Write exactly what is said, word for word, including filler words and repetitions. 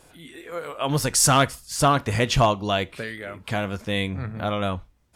almost like Sonic Sonic the Hedgehog like kind of a thing. Mm-hmm. I don't know.